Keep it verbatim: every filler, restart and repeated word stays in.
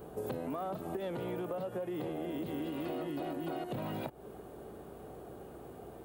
待ってみるばかり。